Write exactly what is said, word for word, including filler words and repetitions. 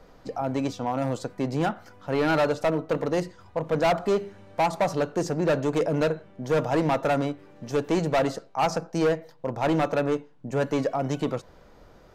आदि की संभावना हो सकती है। जी हाँ, हरियाणा, राजस्थान, उत्तर प्रदेश और पंजाब के पास पास लगते सभी राज्यों के अंदर जो है भारी मात्रा में जो है तेज बारिश आ सकती है और भारी मात्रा में जो है तेज आंधी के